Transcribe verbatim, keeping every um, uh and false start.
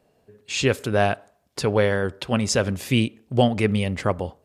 shift that to where twenty-seven feet won't get me in trouble.